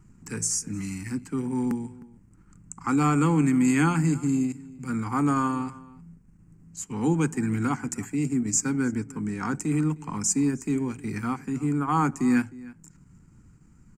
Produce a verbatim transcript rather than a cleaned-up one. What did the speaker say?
تسميته على لون مياهه بل على صعوبة الملاحة فيه بسبب طبيعته القاسية ورياحه العاتية.